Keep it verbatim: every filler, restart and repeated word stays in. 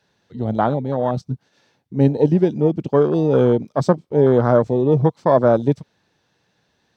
Johan Lange var mere overraskende. Men alligevel noget bedrøvet. Øh, og så øh, har jeg jo fået noget hug for at være lidt